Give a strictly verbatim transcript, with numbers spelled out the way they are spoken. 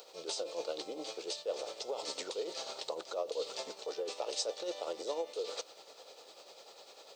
de Saint-Quentin-en-Yvelines que j'espère va pouvoir durer dans le cadre du projet Paris-Saclay par exemple.